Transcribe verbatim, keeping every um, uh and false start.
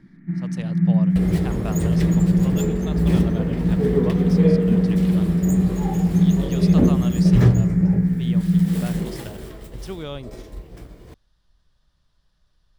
så att säga ett par hemvändare som kommer från den internationella världen och hemklubbar, precis som du uttrycker, men just att analysera biofeedback och sådär, det tror jag inte.